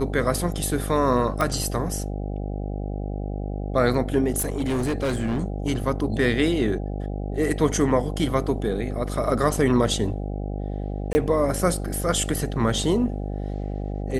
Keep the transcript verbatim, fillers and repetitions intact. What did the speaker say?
opérations qui se font à distance. Par exemple, le médecin, il est aux États-Unis, il va t'opérer, euh, et toi, tu es au Maroc, il va t'opérer à tra- grâce à une machine. Et bah, sache, que- sache que cette machine, et